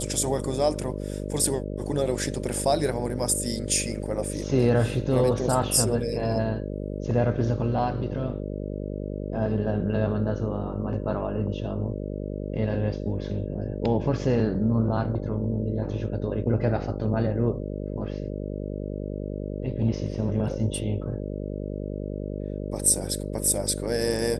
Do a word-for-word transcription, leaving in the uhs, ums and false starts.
successo qualcos'altro, forse qualcuno era uscito per falli, eravamo rimasti in cinque alla fine. Sì, era uscito Veramente una Sasha situazione... perché se l'era presa con l'arbitro, eh, l- l'aveva mandato a male parole, diciamo, e l'aveva espulso, mi pare. O forse non l'arbitro, uno degli altri giocatori, quello che aveva fatto male a lui, forse. E quindi sì, siamo rimasti in cinque. Pazzesco, pazzesco. E